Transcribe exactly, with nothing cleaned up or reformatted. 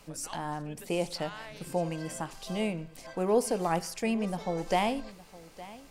um, theatre performing this afternoon. We're also live streaming the whole day.